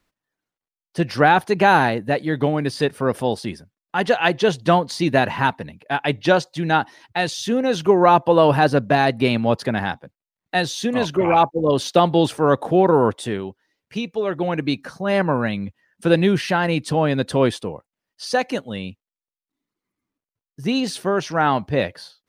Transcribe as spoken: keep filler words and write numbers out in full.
to draft a guy that you're going to sit for a full season. I just, I just don't see that happening. I just do not. As soon as Garoppolo has a bad game, what's going to happen? As soon as oh, Garoppolo God. stumbles for a quarter or two, people are going to be clamoring for the new shiny toy in the toy store. Secondly, these first round picks,